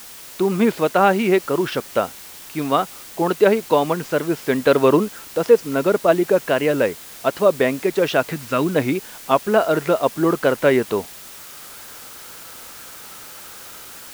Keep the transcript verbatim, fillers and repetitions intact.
तुम्ही स्वतःही हे करू शकता किंवा कोणत्याही कॉमन सर्व्हिस सेंटरवरून तसेच नगरपालिका कार्यालय अथवा बँकेच्या शाखेत जाऊनही आपला अर्ज अपलोड करता येतो।